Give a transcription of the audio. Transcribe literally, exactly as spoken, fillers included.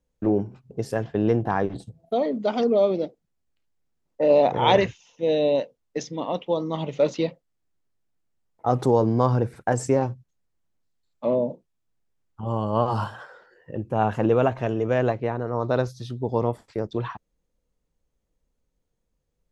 علوم، اسأل في اللي انت عايزه. طيب ده حلو قوي ده. آه آه، عارف آه اسم اطول نهر في اسيا؟ أطول نهر في آسيا. اه. آه انت خلي بالك خلي بالك، يعني انا ما درستش جغرافيا طول